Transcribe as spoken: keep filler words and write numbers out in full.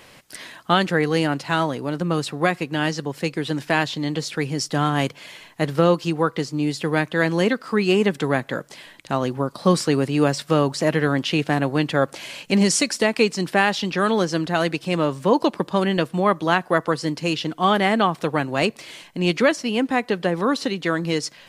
Andre Leon Talley, one of the most recognizable figures in the fashion industry, has died. At Vogue, he worked as news director and later creative director. Talley worked closely with U S Vogue's editor-in-chief, Anna Wintour. In his six decades in fashion journalism, Talley became a vocal proponent of more black representation on and off the runway, and he addressed the impact of diversity during his